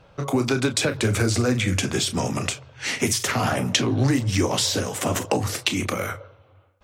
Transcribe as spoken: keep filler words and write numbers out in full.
Work with the detective has led you to this moment. It's time to rid yourself of Oathkeeper.